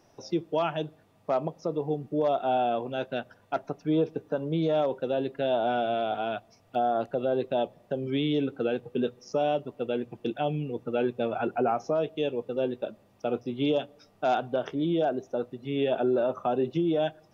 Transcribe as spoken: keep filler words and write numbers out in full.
رصيف واحد، فمقصدهم هو هناك التطوير في التنمية وكذلك كذلك في التمويل، كذلك في الاقتصاد، وكذلك في الأمن، وكذلك العساكر، وكذلك الاستراتيجية الداخلية، الاستراتيجية الخارجية.